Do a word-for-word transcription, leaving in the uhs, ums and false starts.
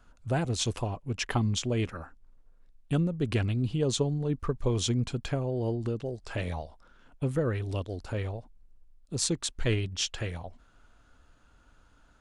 That is a thought which comes later. In the beginning he is only proposing to tell a little tale, a very little tale, a six-page tale.